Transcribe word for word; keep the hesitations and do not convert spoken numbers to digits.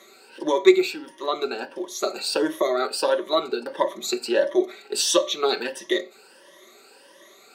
Well, big issue with the London airports is that they're so far outside of London, apart from City Airport. It's such a nightmare to get